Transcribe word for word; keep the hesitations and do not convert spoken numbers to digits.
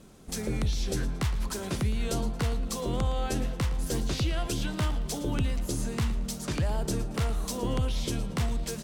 Дышит в крови алкоголь. Зачем же нам улицы, взгляды прохожих?